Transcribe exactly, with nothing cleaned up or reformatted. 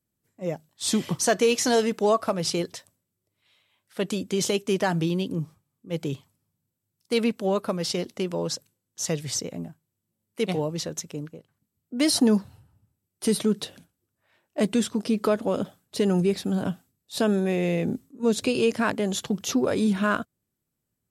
Ja. Super. Så det er ikke sådan noget, vi bruger kommercielt. Fordi det er slet ikke det, der er meningen med det. Det, vi bruger kommercielt, det er vores certificeringer. Det bruger ja. vi så til gengæld. Hvis nu, til slut, at du skulle give et godt råd til nogle virksomheder, som øh, måske ikke har den struktur, I har,